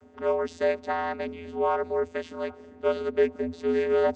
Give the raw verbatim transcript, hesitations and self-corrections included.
grow or save time and use water more efficiently. Those are the big things. So that's